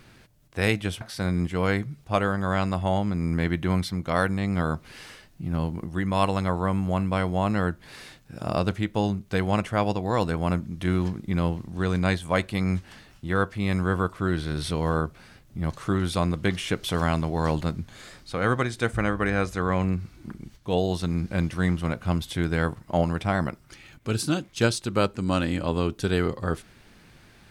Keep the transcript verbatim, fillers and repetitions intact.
They just enjoy puttering around the home and maybe doing some gardening or, you know, remodeling a room one by one. Or uh, other people, they want to travel the world. They want to do, you know, really nice Viking European river cruises or, you know, cruise on the big ships around the world. And so everybody's different. Everybody has their own goals and, and dreams when it comes to their own retirement. But it's not just about the money, although today our